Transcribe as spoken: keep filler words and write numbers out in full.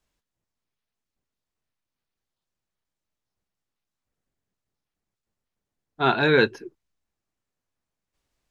Ha, evet.